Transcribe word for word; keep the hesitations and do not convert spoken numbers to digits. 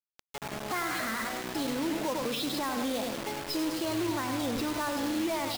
大喊，你如果不是教练，今天录完影就到医院